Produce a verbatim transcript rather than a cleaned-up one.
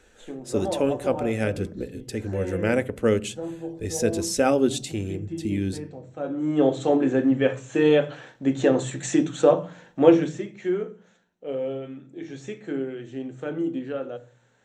So the towing company had to take a more dramatic approach. They sent a salvage team to use. En famille, ensemble, les anniversaires, dès qu'il y a un succès, tout ça. Moi, je sais que, euh, je sais que j'ai une famille déjà là.